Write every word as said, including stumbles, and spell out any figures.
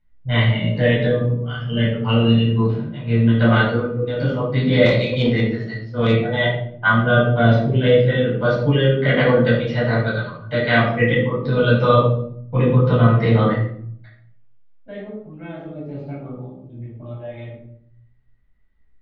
হ্যাঁ, হ্যাঁ, এটা এটা আসলে একটা ভালো জিনিস বলছেন। এঙ্গেজমেন্টটা বাড়াতে হবে। দুনিয়া তো সব দিকে এগিয়ে যাইতেছে। সো এখানে আমরা বা স্কুল লাইফের বা স্কুলের ক্যাটাগরিটা পিছিয়ে থাকবে কেন? এটাকে আপডেটেড করতে হলে তো পরিবর্তন আনতেই হবে। যাই হোক, আমরা আসলে চেষ্টা করব যদি কোনো জায়গায়